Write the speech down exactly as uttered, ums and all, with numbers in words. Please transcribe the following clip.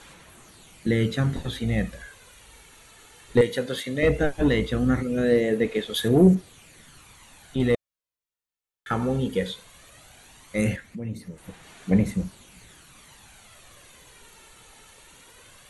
Le echan tocineta. Le echan tocineta, le echan una rueda de, de queso cebú y le jamón y queso. Es buenísimo, buenísimo.